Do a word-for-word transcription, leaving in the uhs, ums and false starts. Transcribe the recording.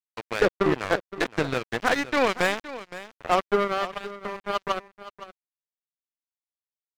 but you know, just a little bit. How you doing, man? I'm doing, I'm doing, I'm doing.